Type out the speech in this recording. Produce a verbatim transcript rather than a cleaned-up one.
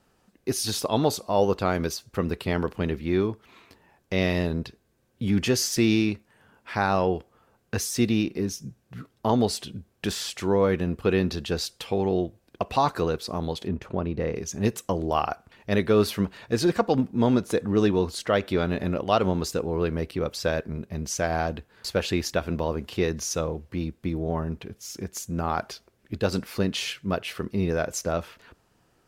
it's just almost all the time is from the camera point of view. And you just see how a city is almost destroyed and put into just total apocalypse almost in twenty days. And it's a lot. And it goes from, there's a couple moments that really will strike you, and, and a lot of moments that will really make you upset and, and sad, especially stuff involving kids. So be be warned. It's it's not, it doesn't flinch much from any of that stuff.